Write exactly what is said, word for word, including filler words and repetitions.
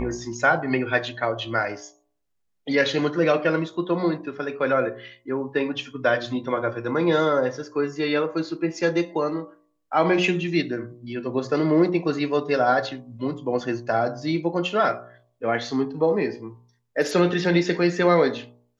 assim, sabe? Meio radical demais. E achei muito legal que ela me escutou muito. Eu falei com ela, olha, eu tenho dificuldade de tomar café da manhã, essas coisas. E aí ela foi super se adequando ao meu estilo de vida. E eu tô gostando muito, inclusive voltei lá, tive muitos bons resultados e vou continuar. Eu acho isso muito bom mesmo. Essa sua nutricionista você conheceu aonde?